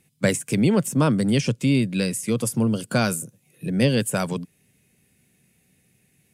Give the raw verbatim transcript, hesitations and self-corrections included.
בהסכמים עצמם בין יש עתיד לסיעות השמאל מרכז, למרץ העבודה,